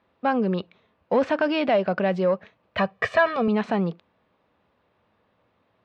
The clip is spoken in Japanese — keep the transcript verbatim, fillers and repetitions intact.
番組大阪芸大学ラジをたくさんの皆さんに